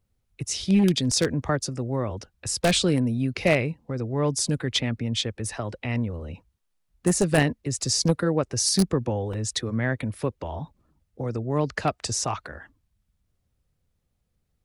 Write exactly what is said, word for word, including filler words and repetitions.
It's huge in certain parts of the world, especially in the U K, where the World Snooker Championship is held annually. This event is to snooker what the Super Bowl is to American football, or the World Cup to soccer.